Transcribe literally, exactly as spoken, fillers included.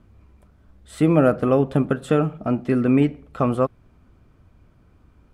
Simmer at a low temperature until the meat comes up.